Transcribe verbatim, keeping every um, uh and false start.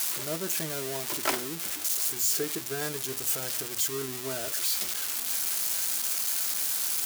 Another thing I want to do is take advantage of the fact that it's really wet